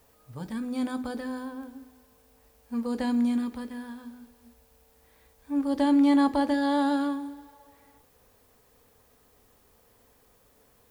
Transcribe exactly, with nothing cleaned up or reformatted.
Voda mě napadá, voda mě napadá, voda mě napadá.